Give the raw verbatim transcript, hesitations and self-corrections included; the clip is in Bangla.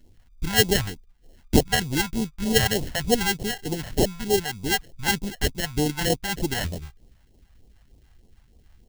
প্রিয় গ্রাহক, আপনার বইটি ক্লিয়ারে সফল হয়েছে এবং সাত দিনের মধ্যে বইটি আপনার দোরগোড়ায় পৌঁছে দেওয়া হবে।